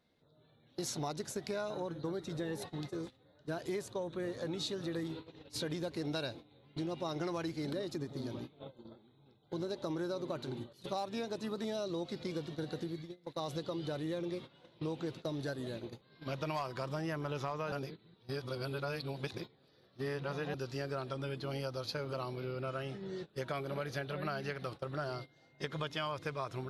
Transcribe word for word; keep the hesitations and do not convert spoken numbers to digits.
ਸਮਾਜਿਕ ਸਿੱਖਿਆ और ਦੋਵੇਂ ਚੀਜ਼ਾਂ ਇਸ ਸਕੂਲ 'ਚ ਜਾਂ ਇਹ ਸਕੋਪ ਇਨੀਸ਼ੀਅਲ ਜਿਹੜੀ ਸਟੱਡੀ ਦਾ ਕੇਂਦਰ ਹੈ ਜਿਹਨੂੰ ਆਪਾਂ ਆਂਗਣਵਾੜੀ ਕਹਿੰਦੇ ਆ ਇਹ 'ਚ ਦਿੱਤੀ ਜਾਂਦੀ। ਉਹਨਾਂ ਦੇ ਕਮਰੇ ਦਾ ਉਦਘਾਟਨ ਕੀਤਾ। ਸਰਕਾਰ ਦੀਆਂ ਗਤੀਵਿਧੀਆਂ ਲੋਕ ਹਿੱਤੀ ਗਤੀਵਿਧੀਆਂ ਵਿਕਾਸ ਦੇ ਕੰਮ ਜਾਰੀ ਰਹਿਣਗੇ, ਲੋਕ ਹਿੱਤ ਕੰਮ ਜਾਰੀ ਰਹਿਣਗੇ। ਮੈਂ ਧੰਨਵਾਦ ਕਰਦਾ ਜੀ ਐਮ ਐਲ ਏ ਸਾਹਿਬ ਦਾ ਇਹ ਜਿਹੜਾ ਜੇ ਵੈਸੇ ਦਿੱਤੀਆਂ ਗ੍ਰਾਂਟਾਂ ਦੇ ਵਿੱਚੋਂ ਅਸੀਂ ਆਦਰਸ਼ ਗ੍ਰਾਮ ਯੋਜਨਾ ਰਾਹੀਂ ਇੱਕ ਆਂਗਣਵਾੜੀ ਸੈਂਟਰ ਬਣਾਇਆ ਜੀ, ਇੱਕ ਦਫ਼ਤਰ ਬਣਾਇਆ, ਇੱਕ ਬੱਚਿਆਂ ਵਾਸਤੇ ਬਾਥਰੂਮ